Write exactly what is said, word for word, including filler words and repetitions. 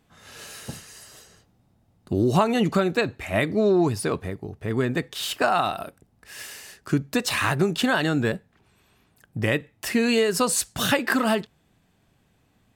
오 학년, 육 학년 때 배구 했어요, 배구. 배구 했는데 키가, 그때 작은 키는 아니었는데, 네트에서 스파이크를 할